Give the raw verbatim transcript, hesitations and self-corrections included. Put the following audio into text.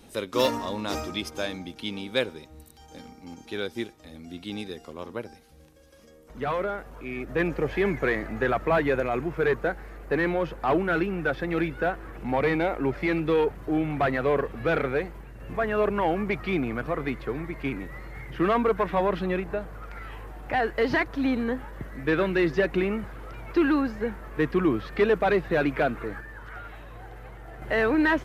Cercó a una turista en bikini verde, eh, quiero decir, en bikini de color verde. Y ahora, y dentro siempre de la playa de la Albufereta, tenemos a una linda señorita morena luciendo un bañador verde. Un bañador no, un bikini, mejor dicho, un bikini. ¿Su nombre, por favor, señorita? Jacqueline. ¿De dónde es Jacqueline? Toulouse. De Toulouse. ¿Qué le parece Alicante? Eh, una